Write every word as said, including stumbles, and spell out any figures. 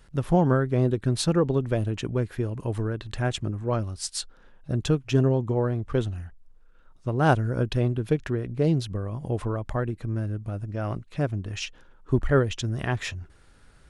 The former gained a considerable advantage at Wakefield over a detachment of Royalists, and took General Goring prisoner. The latter obtained a victory at Gainsborough over a party commanded by the gallant Cavendish, who perished in the action.